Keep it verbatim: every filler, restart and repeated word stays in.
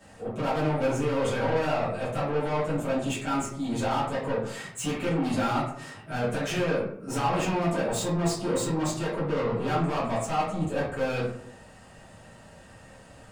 opravenou verzi jeho řehole a etabloval ten františkánský řád jako církevní řád. Takže záleželo na té osobnosti, osobnosti jako byl Jan dvacátý druhý, tak